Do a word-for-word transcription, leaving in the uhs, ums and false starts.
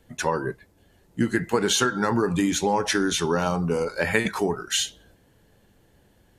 target. You could put a certain number of these launchers around uh, a headquarters.